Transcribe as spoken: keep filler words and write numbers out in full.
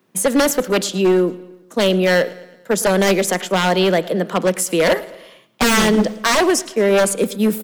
aggressiveness with which you claim your persona, your sexuality, like in the public sphere. And I was curious if you